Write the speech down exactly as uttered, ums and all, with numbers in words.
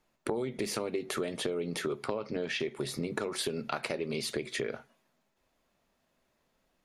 Boyd decided to enter into a partnership with Nicholson Academies Pictures.